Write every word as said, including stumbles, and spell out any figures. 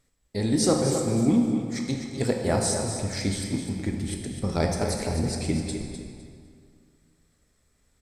Elizabeth Moon schrieb ihre ersten Geschichten und Gedichte bereits als kleines Kind.